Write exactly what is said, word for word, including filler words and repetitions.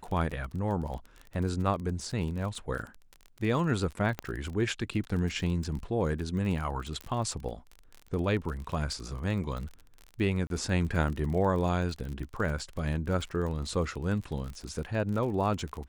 quite abnormal and has not been seen elsewhere. The owners of factories wish to keep their machines employed as many hours as possible, the laboring classes of England being at the same time demoralized and depressed by industrial and social influences that had no logical